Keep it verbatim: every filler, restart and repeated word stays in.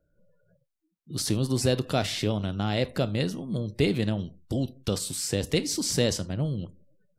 Os filmes do Zé do Caixão, né? Na época mesmo não teve, né, um puta sucesso. Teve sucesso, mas não,